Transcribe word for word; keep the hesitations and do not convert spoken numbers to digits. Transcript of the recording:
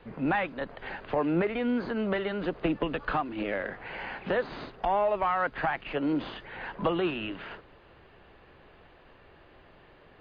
magnet for millions and millions of people to come here. This, all of our attractions believe.